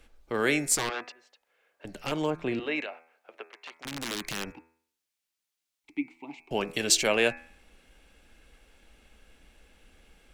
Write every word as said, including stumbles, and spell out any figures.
marine scientist, and unlikely leader of the Protect Ningaloo campaign. Big flashpoint in Australia